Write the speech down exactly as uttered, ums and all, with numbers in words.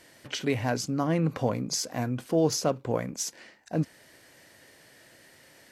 actually has nine points and four subpoints, and